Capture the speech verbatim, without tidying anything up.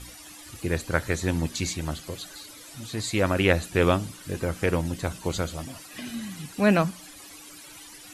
que les trajesen muchísimas cosas. No sé si a María Esteban le trajeron muchas cosas o no. Bueno,